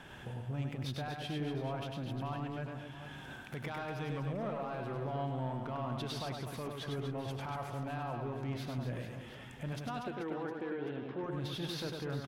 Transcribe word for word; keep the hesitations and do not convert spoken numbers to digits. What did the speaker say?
Lincoln statue, Washington's monument. The guys they memorialize are long, long gone, just like the folks who are the most powerful now will be someday. And it's not that their work there isn't important, it's just that their